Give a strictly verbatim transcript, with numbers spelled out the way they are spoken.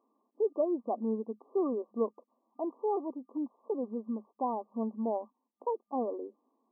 He gazed at me with a curious look, and showed what he considered his moustache once more, quite airily.